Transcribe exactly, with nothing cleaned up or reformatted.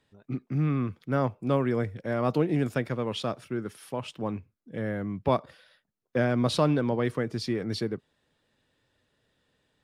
Mm, no, not really. Um, I don't even think I've ever sat through the first one. Um, but uh, my son and my wife went to see it, and they said it